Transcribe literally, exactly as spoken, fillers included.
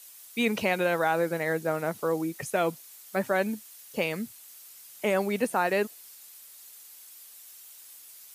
be in Canada rather than Arizona for a week. So my friend came and we decided